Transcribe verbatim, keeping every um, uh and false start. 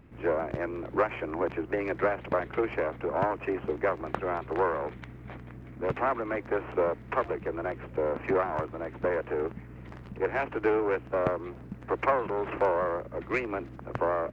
uh, in Russian, which is being addressed by Khrushchev to all chiefs of government throughout the world. They'll probably make this uh, public in the next uh, few hours, the next day or two. It has to do with um, proposals for agreement for